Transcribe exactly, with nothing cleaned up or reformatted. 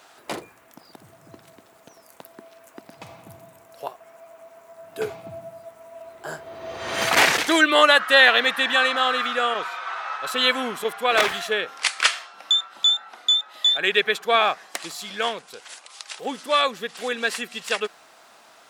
trois, deux, un. Tout le monde à terre et mettez bien les mains en évidence. Asseyez-vous, sauf toi là au guichet. Allez, dépêche-toi, t'es si lente. Rouille-toi ou je vais te trouver le massif qui te sert de...